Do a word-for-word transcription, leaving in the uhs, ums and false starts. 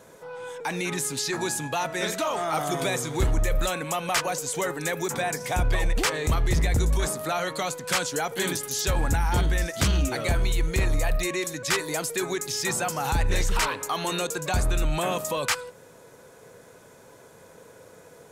I needed some shit with some bop in it. Let's go. I flew past the whip with that blunt in my mouth, watched it swerving. That whip had a cop in it. My bitch got good pussy, fly her across the country. I finished the show and I hop in it. I got me a milli, I did it legitly. I'm still with the shits, I'm a hot nigga. I'm unorthodox than a motherfucker.